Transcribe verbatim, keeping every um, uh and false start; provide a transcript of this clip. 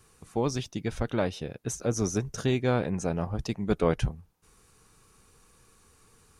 Vorsichtige Vergleiche ist also Sinnträger in seiner heutigen Bedeutung.